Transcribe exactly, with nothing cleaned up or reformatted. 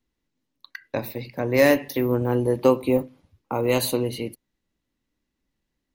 La Fiscalía del Tribunal de Tokio había solicitado